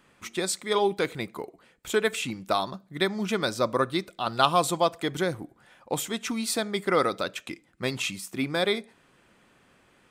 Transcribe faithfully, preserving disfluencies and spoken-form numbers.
je skvělou technikou, především tam, kde můžeme zabrodit a nahazovat ke břehu. Osvědčují se mikrorotačky, menší streamery,